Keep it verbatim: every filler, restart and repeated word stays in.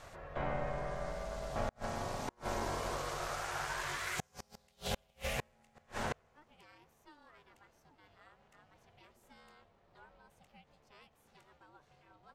Oke guys, so ada masuk dalam uh, macam biasa normal security checks, jangan bawa mineral water.